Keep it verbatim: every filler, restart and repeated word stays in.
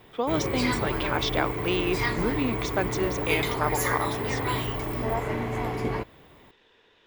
as well as things like cashed out leave, moving expenses, and travel costs.